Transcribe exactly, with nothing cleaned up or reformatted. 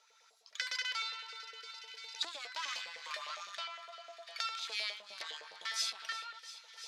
夜半人，天明气。